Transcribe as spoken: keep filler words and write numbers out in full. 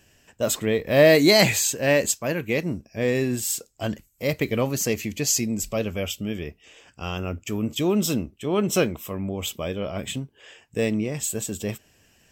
That's great. Uh, yes, uh, Spider-Geddon is an epic, and obviously if you've just seen the Spider-Verse movie and are Jones Jonesing, Jonesing for more Spider action, then yes, this is definitely